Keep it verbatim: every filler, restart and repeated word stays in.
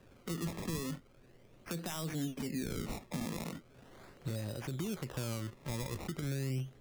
it was true. For thousands of years. Yeah, it's a beautiful poem about the Super Moon